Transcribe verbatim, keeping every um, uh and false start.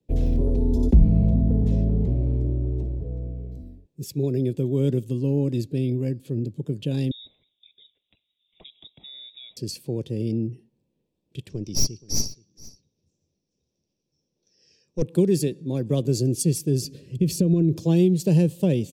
This morning, if the word of the Lord is being read from the book of James, verses fourteen to twenty-six. What good is it, my brothers and sisters, if someone claims to have faith